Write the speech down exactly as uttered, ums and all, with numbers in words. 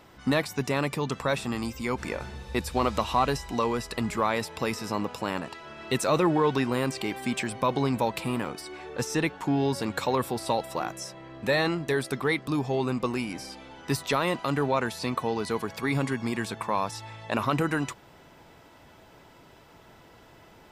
Next, the Danakil Depression in Ethiopia. It's one of the hottest, lowest, and driest places on the planet. Its otherworldly landscape features bubbling volcanoes, acidic pools, and colorful salt flats. Then, there's the Great Blue Hole in Belize. This giant underwater sinkhole is over three hundred meters across and one hundred twenty